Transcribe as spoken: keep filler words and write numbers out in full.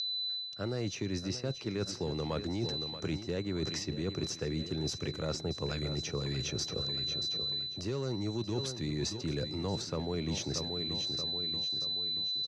Она и через десятки лет, словно магнит, притягивает к себе представительниц прекрасной половины человечества. Дело не в удобстве ее стиля, но в самой личности.